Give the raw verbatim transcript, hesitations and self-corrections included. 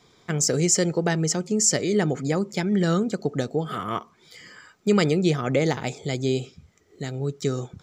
rằng sự hy sinh của ba mươi sáu chiến sĩ là một dấu chấm lớn cho cuộc đời của họ. Nhưng mà những gì họ để lại là gì? Là ngôi trường.